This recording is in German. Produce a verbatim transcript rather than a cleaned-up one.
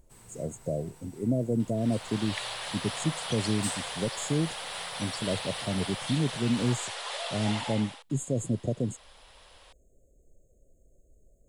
Aufbau. Und immer wenn da natürlich die Bezugsperson sich wechselt und vielleicht auch keine Routine drin ist, ähm, dann ist das eine potenzielle